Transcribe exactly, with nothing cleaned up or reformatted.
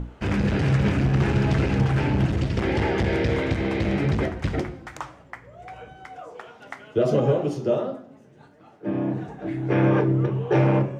Lass mal hören, bist du da?